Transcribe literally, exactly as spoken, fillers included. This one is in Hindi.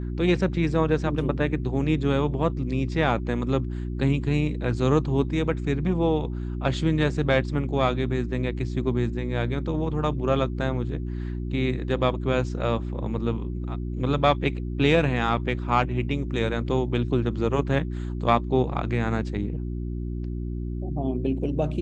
तो ये सब चीजें, और जैसे आपने जी। बताया कि धोनी जो है वो बहुत नीचे आते हैं, मतलब कहीं कहीं जरूरत होती है बट फिर भी वो अश्विन जैसे बैट्समैन को आगे भेज देंगे या किसी को भेज देंगे आगे, तो वो थोड़ा बुरा लगता है मुझे कि जब आपके पास अ, फ- मतलब अ, मतलब आप एक प्लेयर हैं, आप एक हार्ड हिटिंग प्लेयर हैं, तो बिल्कुल जब जरूरत है तो आपको आगे आना चाहिए। हाँ बिल्कुल। बाकी